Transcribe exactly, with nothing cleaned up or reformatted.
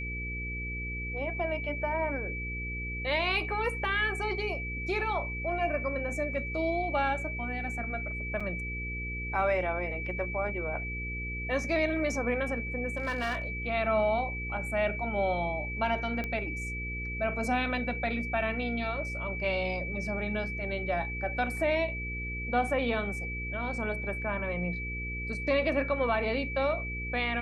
Épale, ¿qué tal? ¡Hey! ¿Cómo estás? Oye, quiero una recomendación que tú vas a poder hacerme perfectamente. A ver, a ver, ¿en qué te puedo ayudar? Es que vienen mis sobrinos el fin de semana y quiero hacer como maratón de pelis. Pero pues obviamente pelis para niños, aunque mis sobrinos tienen ya catorce, doce y once, ¿no? Son los tres que van a venir. Entonces tiene que ser como variadito, pero